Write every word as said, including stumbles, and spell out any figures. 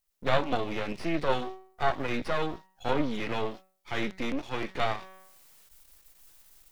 有無人知道伯利洲海怡路係點去㗎？